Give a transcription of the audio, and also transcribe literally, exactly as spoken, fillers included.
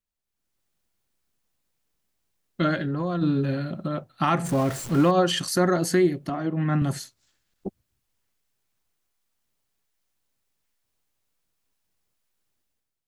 آه، اللي هو ال- آه، عارفه عارفه اللي هو الشخصية الرئيسية بتاع ايرون مان نفسه.